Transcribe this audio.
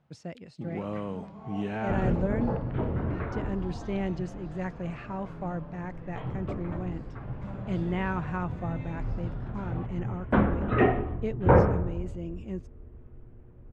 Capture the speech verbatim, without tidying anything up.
set you straight. Whoa, yeah. And I learned to understand just exactly how far back that country went, and now how far back they've come and are coming. It was amazing. It's